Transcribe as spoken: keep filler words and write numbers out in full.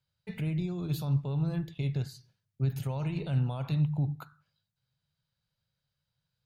Radio is on permanent hiatus with Rory and Martin Cooke.